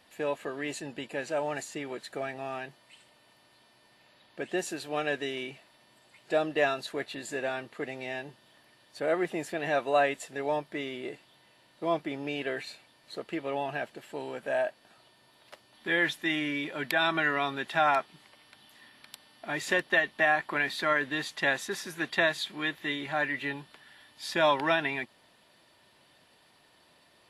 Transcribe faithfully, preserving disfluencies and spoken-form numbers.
fill for a reason, because I want to see what's going on. But this is one of the dumbed down switches that I'm putting in. So everything's going to have lights, and there won't be there won't be meters, so people won't have to fool with that. There's the odometer on the top. I set that back when I started this test. This is the test with the hydrogen cell running.